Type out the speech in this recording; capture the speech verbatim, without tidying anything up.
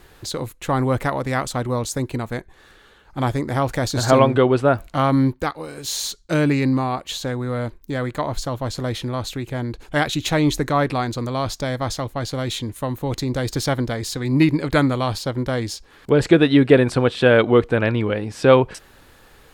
sort of try and work out what the outside world's thinking of it. And I think the healthcare system... How long ago was that? Um, that was early in March. So we were, yeah, we got off self-isolation last weekend. They actually changed the guidelines on the last day of our self-isolation from fourteen days to seven days. So we needn't have done the last seven days. Well, it's good that you're getting so much uh, work done anyway. So